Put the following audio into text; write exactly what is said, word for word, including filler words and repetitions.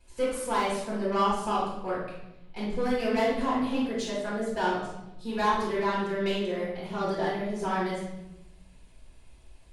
thick slice from the raw salt pork, and pulling a red cotton handkerchief from his belt, he wrapped it around the remainder and held it under his arm as